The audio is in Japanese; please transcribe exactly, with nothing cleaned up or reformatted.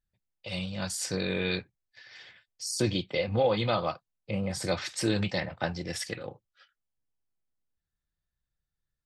円安すぎて、もう今は円安が普通みたいな感じですけど、